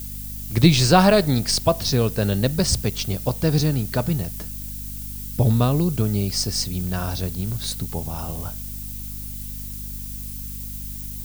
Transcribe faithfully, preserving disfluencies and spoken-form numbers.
Když zahradník spatřil ten nebezpečně otevřený kabinet, pomalu do něj se svým nářadím vstupoval.